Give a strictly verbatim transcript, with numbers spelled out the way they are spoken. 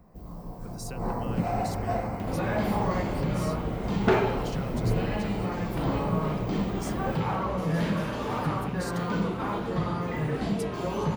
But the set, the mind, and the spirit is the challenges that are confidence to